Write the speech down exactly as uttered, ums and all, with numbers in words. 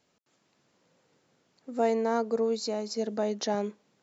война грузия азербайджан